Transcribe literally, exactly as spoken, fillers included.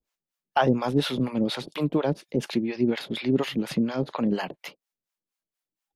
Además de sus numerosas pinturas, escribió diversos libros relacionados con el arte.